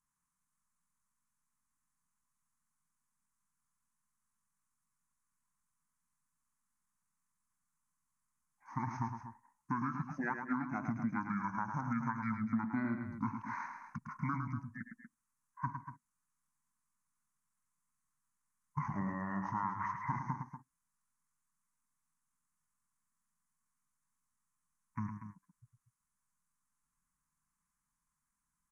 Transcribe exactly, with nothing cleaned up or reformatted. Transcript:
ตัวนี้คือโค้ดเยอะกว่าคนปกตินะคะถ้ามีทางยูทูบแล้วก็เรื่องอ๋อค่ะอืม